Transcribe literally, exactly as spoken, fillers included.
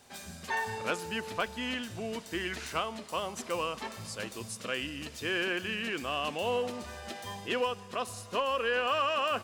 Разбив факель, бутыль шампанского, сойдут строители на мол. И вот просторы